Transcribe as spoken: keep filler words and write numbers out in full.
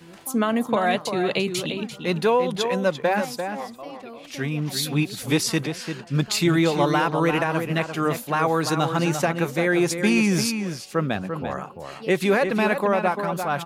It's Manukora to a T. Indulge in the best, dream, sweet, viscid, material elaborated out of nectar of flowers and the honey sac of various bees from Manukora. If you head to manukora dot com slash